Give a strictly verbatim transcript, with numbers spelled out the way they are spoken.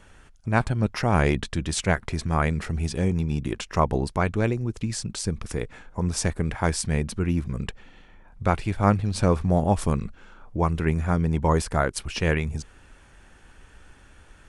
Latimer tried to distract his mind from his own immediate troubles by dwelling with decent sympathy on the second housemaid's bereavement, but he found himself more often wondering how many Boy Scouts were sharing his